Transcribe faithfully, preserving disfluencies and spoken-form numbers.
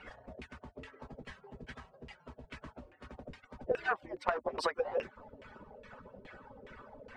There's a few typos like that.